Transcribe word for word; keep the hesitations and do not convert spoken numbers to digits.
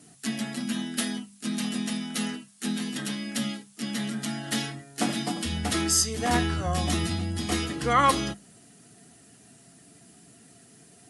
You see that girl? The girl